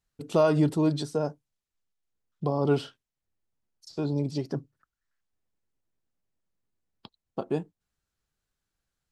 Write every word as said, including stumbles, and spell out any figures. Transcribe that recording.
Gırtlağı yırtılırsa bağırır. Sözüne gidecektim. Tabii.